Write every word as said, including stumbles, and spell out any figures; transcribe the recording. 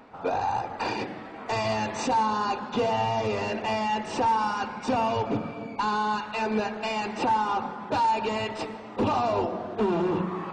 Back. Anti-gay and anti-dope. I am the anti-faggot Pope.